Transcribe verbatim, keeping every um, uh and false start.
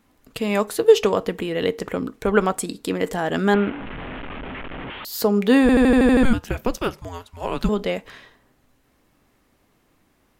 kan jag också förstå att det blir lite problematik i militären. Men som du har träffat väldigt många som har A D H D.